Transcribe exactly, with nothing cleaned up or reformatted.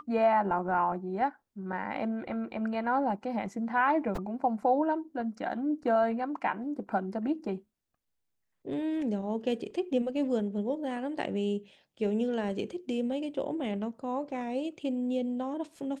da lò gò gì á, mà em em em nghe nói là cái hệ sinh thái rừng cũng phong phú lắm, lên trển chơi ngắm cảnh chụp hình cho biết chị. Ừ, rồi ok, chị thích đi mấy cái vườn vườn quốc gia lắm, tại vì kiểu như là chị thích đi mấy cái chỗ mà nó có cái thiên nhiên, nó nó, nó